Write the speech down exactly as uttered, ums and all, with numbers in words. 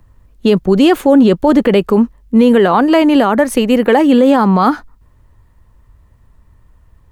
என் புதிய போன் எப்போது கிடைக்கும்? நீங்கள் ஆன்லைனில் ஆர்டர் செய்தீர்களா இல்லையா அம்மா?